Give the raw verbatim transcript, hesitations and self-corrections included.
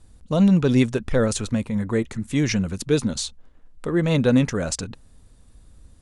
London believed that Paris was making a great confusion of its business, but remained uninterested.